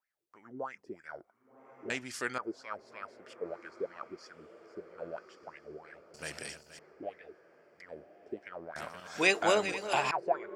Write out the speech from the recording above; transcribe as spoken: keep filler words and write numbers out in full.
But you wait till now. Maybe for another South South subscribers that might listen for no explain a while. Maybe. Why not? You know, talking a while. Well, well, uh, how far